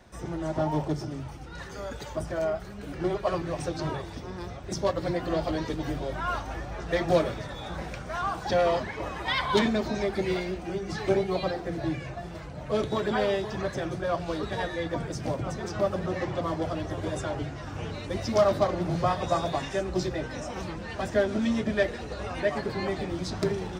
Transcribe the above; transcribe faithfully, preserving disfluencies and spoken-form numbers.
sama naataangoo coach nii parce que loolu olof di wax chaque jour rek sport dafa nekk loo xamante ni bii moom day boole ca bëri na fu nekk nii nit ñi bëri ñoo xamante ni bii heure boo demee ci médecin lu mu lay wax mooy fexeel ngay def sport parce que sport dafa doon médicament boo xamante ni bii instant bi dañ ci war a farlu bu baax a baax a baax kenn ku si nekk parce que lu nit ñi di lekk lekk dafa nekk nii yu si bëri